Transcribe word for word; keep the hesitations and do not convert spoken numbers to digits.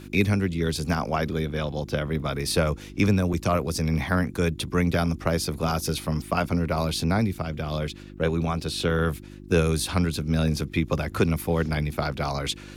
eight hundred years is not widely available to everybody. So even though we thought it was an inherent good to bring down the price of glasses from five hundred dollars to ninety-five dollars, right, we want to serve those hundreds of millions of people that couldn't afford ninety-five dollars.